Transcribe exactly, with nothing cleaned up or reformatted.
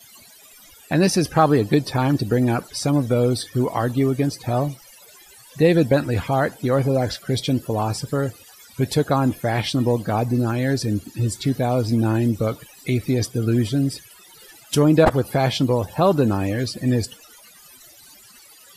And this is probably a good time to bring up some of those who argue against hell. David Bentley Hart, the Orthodox Christian philosopher who took on fashionable God deniers in his two thousand nine book, Atheist Delusions, joined up with fashionable hell deniers in his